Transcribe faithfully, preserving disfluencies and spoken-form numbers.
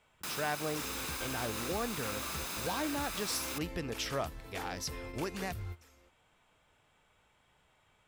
traveling, and I wonder, why not just sleep in the truck, guys? Wouldn't that